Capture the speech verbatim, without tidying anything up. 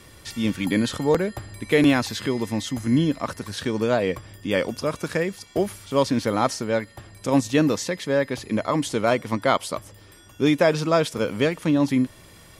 die een vriendin is geworden, de Keniaanse schilder van souvenirachtige schilderijen die hij opdrachten geeft, of, zoals in zijn laatste werk, transgender sekswerkers in de armste wijken van Kaapstad. Wil je tijdens het luisteren werk van Jan zien?